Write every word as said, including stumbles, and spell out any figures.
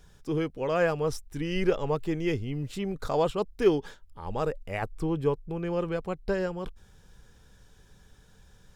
হয়ে পড়ায় আমার স্ত্রীর আমাকে নিয়ে হিমশিম খাওয়া সত্ত্বেও আমার এত যত্ন নেওয়ার ব্যাপারটায় আমার